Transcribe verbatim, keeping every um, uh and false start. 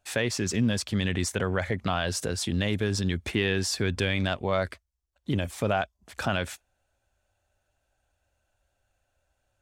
faces in those communities that are recognized as your neighbors and your peers who are doing that work, you know, for that kind of